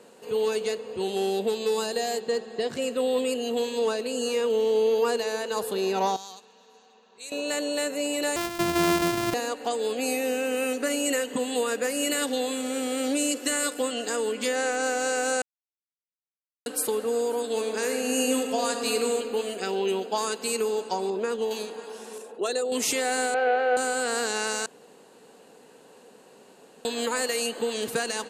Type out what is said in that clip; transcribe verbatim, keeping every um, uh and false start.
وجدتموهم ولا تتخذوا منهم وليا ولا نصيرا إلا الذين يا قوم بينكم وبينهم ميثاق أو جاءت صدورهم أن يقاتلوكم أو يقاتلوا قومهم ولو شاء عليكم فلق